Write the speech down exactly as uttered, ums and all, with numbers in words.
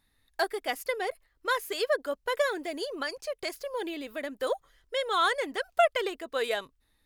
ఒక కస్టమర్ మా సేవ గొప్పగా ఉందని మంచి టెస్టిమోనియల్ ఇవ్వడంతో మేము ఆనందం పట్టలేకపోయాం.